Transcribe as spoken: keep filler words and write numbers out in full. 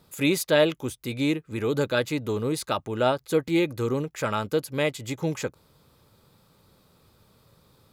Freestyle कुस्तीगीर विरोधकाची दोनूय scapula चटयेक धरून क्षणांतच मॅच जिखूंक शकता.